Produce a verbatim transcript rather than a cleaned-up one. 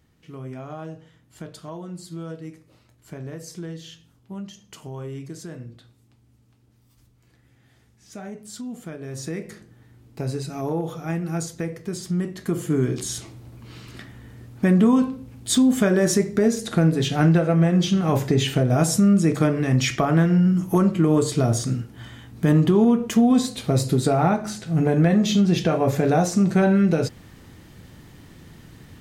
loyal, vertrauenswürdig, verlässlich und treu gesinnt. Sei zuverlässig, das ist auch ein Aspekt des Mitgefühls. Wenn du zuverlässig bist, können sich andere Menschen auf dich verlassen, sie können entspannen und loslassen. Wenn du tust, was du sagst, und wenn Menschen sich darauf verlassen können, dass